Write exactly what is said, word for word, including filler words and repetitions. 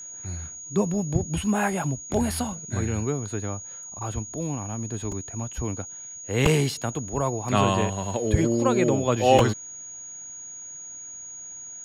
너 뭐 뭐 무슨 마약이야? 뭐 뽕했어? 네. 막 이러는 거예요. 그래서 제가 아 전 뽕은 안 합니다. 저 그 대마초. 그러니까 에이씨 난 또 뭐라고 하면서 아, 이제 되게 쿨하게 넘어가 주시고. 어.